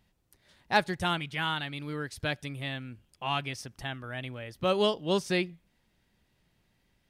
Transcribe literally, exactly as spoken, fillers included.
After Tommy John, I mean, we were expecting him August, September anyways. But we'll we'll see.